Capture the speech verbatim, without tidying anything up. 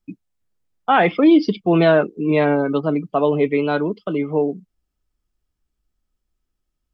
Ah, e foi isso, tipo, minha, minha, meus amigos estavam revendo Naruto, falei, vou